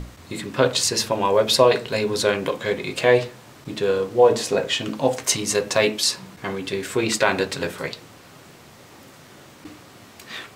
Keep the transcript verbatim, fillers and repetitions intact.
You can purchase this from our website, labelzone dot co dot U K. We do a wide selection of the T Z tapes and we do free standard delivery.